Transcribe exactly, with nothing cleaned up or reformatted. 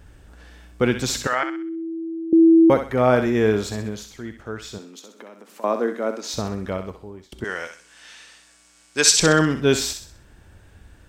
But it describes what God is in his three persons, of God the Father, God the Son, and God the Holy Spirit. This term, this